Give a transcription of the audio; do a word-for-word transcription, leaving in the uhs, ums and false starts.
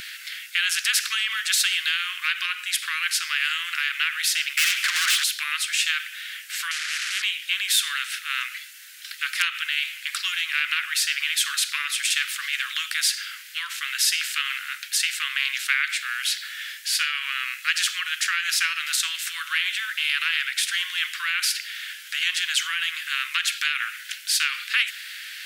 And as a disclaimer, just so you know, I bought these products on my own. I am not receiving any commercial sponsorship from any any sort of um, a company, including I'm not receiving any sort of sponsorship from either Lucas or from the Seafoam uh, Seafoam manufacturers. So um, I just wanted to try this out on this old Ford Ranger, and I am extremely impressed. The engine is running uh, much better. So, hey.